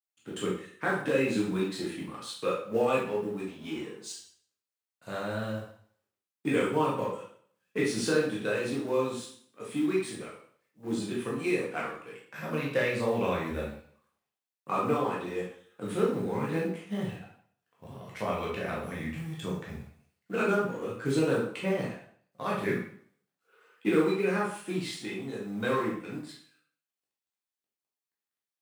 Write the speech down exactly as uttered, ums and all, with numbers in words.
between. Have days and weeks if you must, but why bother with years? Uh, you know, why bother? It's the same today as it was a few weeks ago. It was a different year, apparently. How many days old are you then? I've no idea, and furthermore, I don't care. Well, I'll try and work it out while you do your talking. No, don't bother, because I don't care. I do. You know, we can have feasting and merriment,